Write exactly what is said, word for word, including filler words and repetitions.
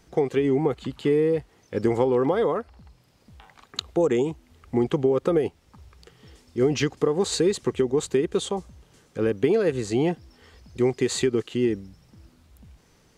Encontrei uma aqui que é de um valor maior, porém muito boa também. Eu indico para vocês porque eu gostei, pessoal. Ela é bem levezinha, de um tecido aqui